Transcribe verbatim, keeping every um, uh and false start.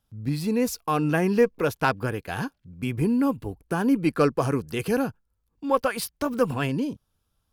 Business अनलाइनले प्रस्ताव गरेका विभिन्न भुक्तानी विकल्पहरू देखेर म त स्तब्ध भएँ नि।